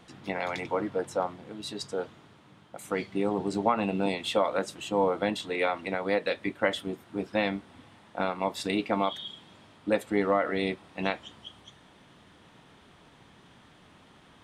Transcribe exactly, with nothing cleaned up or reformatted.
you know, anybody, but um, it was just a, a freak deal. It was a one in a million shot, that's for sure. Eventually, um, you know, we had that big crash with, with them. Um, obviously, he come up left rear, right rear, and that